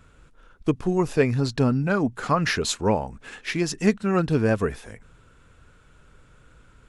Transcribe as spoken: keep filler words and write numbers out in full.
The poor thing has done no conscious wrong. She is ignorant of everything.